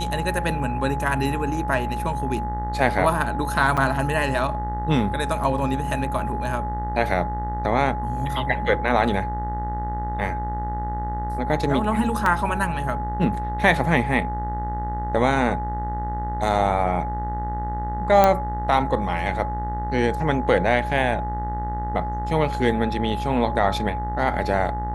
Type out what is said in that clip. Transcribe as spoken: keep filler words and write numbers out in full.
อันนี้ก็จะเป็นเหมือนบริการ delivery ไปในช่วงโควิดใช่ครับเพราะว่าลูกค้ามาร้านไม่ได้แล้วก็เลยต้องเอาตรงนี้ไปแทนไปก่อนถูกไหมครับใช่ครับแต่ว่ามีการเปิดหน้าร้านอยู่นะอ่าแล้วก็จะมีแล้วให้ลูกค้าเข้ามานั่งไหมครับอืมให้ครับให้ให้แต่ว่าอ่าก็ตามกฎหมายครับคือถ้ามันเปิดได้แค่แบบช่วงกลางคืนมันจะมีช่วงล็อกดาวน์ใช่ไหมก็อาจจะ